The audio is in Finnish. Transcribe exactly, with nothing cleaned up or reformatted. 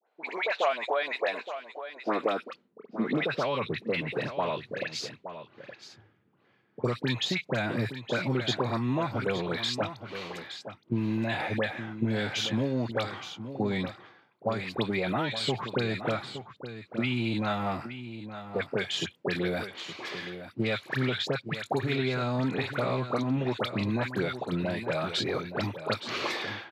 Mikä se on niin kuin eniten? Mitä sä odotit eniten palautteessa? Odotin sitä, että olisikohan mahdollista nähdä myös muuta kuin vaihtuvia naissuhteita, viinaa ja pössyttelyä. Ja kyllä sitä pikkuhiljaa on ehkä alkanut muutakin näkyä kuin näitä asioita, mutta